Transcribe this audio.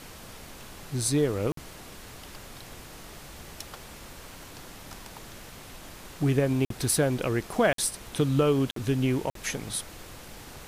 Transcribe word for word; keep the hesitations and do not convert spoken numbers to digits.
zero. We then need to send a request to load the new options.